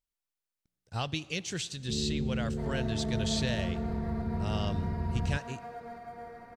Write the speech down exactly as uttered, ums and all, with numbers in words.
I'll be interested to see what our friend is going to say. Um, he, he